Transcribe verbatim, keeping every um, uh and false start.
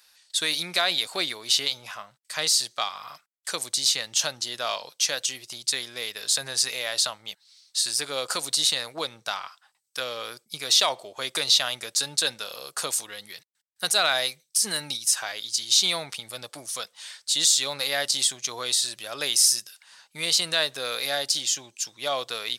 所以应该也会有一些银行开始把客服机器人串接到 ChatGPT 这一类的生成式 A I 上面，使这个客服机器人问答的一个效果会更像一个真正的客服人员。那再来智能理财以及信用评分的部分，其实使用的 A I 技术就会是比较类似的，因为现在的 A I 技术主要的一